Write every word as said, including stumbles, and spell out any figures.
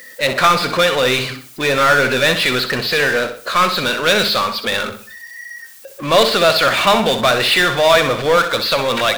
And consequently, Leonardo da Vinci was considered a consummate Renaissance man. Most of us are humbled by the sheer volume of work of someone like